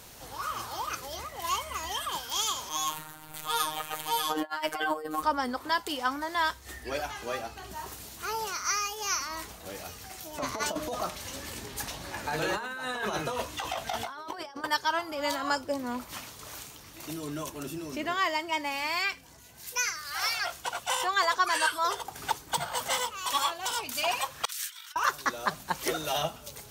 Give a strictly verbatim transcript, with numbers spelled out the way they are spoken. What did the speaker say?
Wala, ikaluwi mong kamanok na, piang na na. Way ah, way ah. Aya, aya ah. Way ah. Sampok-sampok ah. Ano na? Mato. Ah, kuya mo na karon, di na na mag, ano. Sinuno, kung sinuno. Sino ngalan ka, ne? Sino ngalan ka, manok mo? Wala, pwede? Wala, wala.